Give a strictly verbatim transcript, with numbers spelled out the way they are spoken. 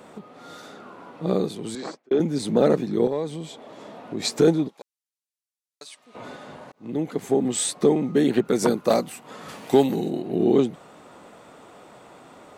As, os estandes maravilhosos, o estande do Plástico. Nunca fomos tão bem representados como hoje.